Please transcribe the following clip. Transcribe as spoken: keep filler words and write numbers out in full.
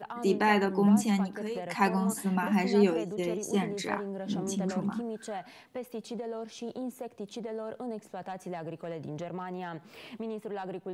迪拜的工钱你可以开公司吗？还是有一些限制啊？你清楚吗？ pesticidelor și insecticidelor în exploatațiile agricole din Germania. Ministrul Agriculturii